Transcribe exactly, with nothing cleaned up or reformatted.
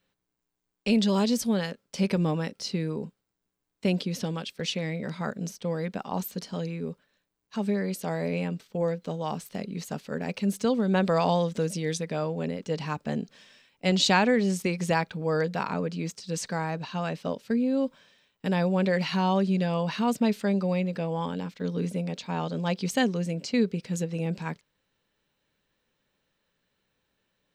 Angel, I just want to take a moment to thank you so much for sharing your heart and story, but also tell you how very sorry I am for the loss that you suffered. I can still remember all of those years ago when it did happen. And shattered is the exact word that I would use to describe how I felt for you. And I wondered how, you know, how's my friend going to go on after losing a child? And like you said, losing two because of the impact.